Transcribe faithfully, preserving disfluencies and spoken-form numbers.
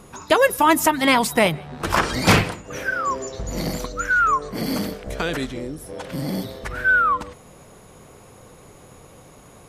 Go and find something else then. Cabbages.